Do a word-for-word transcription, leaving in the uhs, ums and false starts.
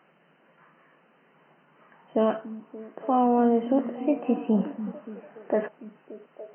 So, pour avoir les choses, c'est ici. Parce